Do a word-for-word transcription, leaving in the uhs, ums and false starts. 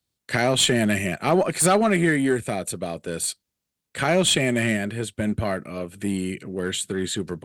Kyle Shanahan. I because I want to hear your thoughts about this. Kyle Shanahan has been part of the worst three Super